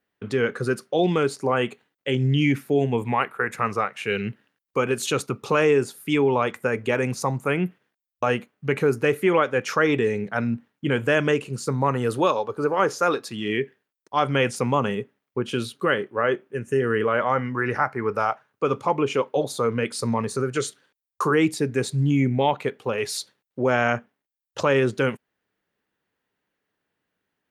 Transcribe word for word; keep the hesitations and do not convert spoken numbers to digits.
do it because it's almost like a new form of microtransaction, but it's just the players feel like they're getting something, like because they feel like they're trading and, you know, they're making some money as well. Because if I sell it to you, I've made some money, which is great, right? In theory, like I'm really happy with that. But the publisher also makes some money. So they've just created this new marketplace where players don't